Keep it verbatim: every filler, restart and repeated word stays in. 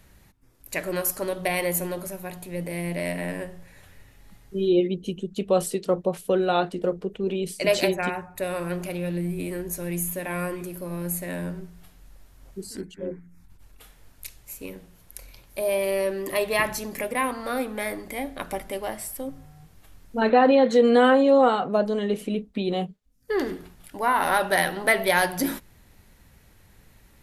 Cioè, conoscono bene, sanno cosa farti vedere. Sì, eviti tutti i posti troppo affollati, troppo Ed è- turistici. Ti... Esatto, anche a livello di, non so, ristoranti, cose. Sì, sì, certo. Sì. Ehm, hai viaggi in programma in mente, a parte questo? Magari a gennaio ah, vado nelle Filippine. Mm, wow, vabbè, un bel viaggio.